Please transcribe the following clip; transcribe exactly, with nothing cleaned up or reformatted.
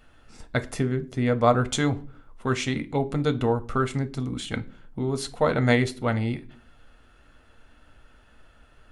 activity about her too, for she opened the door personally to Lucien, who was quite amazed when he